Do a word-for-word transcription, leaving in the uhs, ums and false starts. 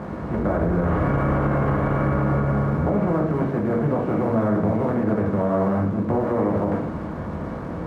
Che bello. Bonjour à tous et bienvenue dans ce journal. Bonjour Elisabeth Noir. Bonjour Laurent.